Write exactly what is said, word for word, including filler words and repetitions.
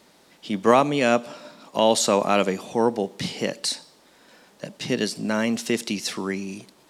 He brought me up also out of a horrible pit. That pit is nine fifty-three